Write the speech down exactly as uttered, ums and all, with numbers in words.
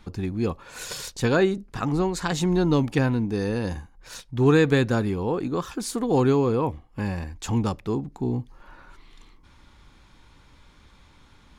드리고요. 제가 이 방송 사십 년 넘게 하는데 노래 배달이요. 이거 할수록 어려워요. 네, 정답도 없고.